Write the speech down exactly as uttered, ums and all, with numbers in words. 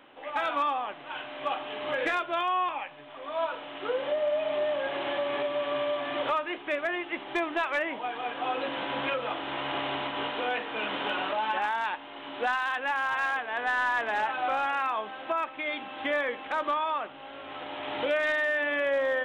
Come on! Come on! Oh, this bit, ready? This building up, ready? Wait, wait, oh, this is the build up. La la la la la! Wow, fucking cute! Come on!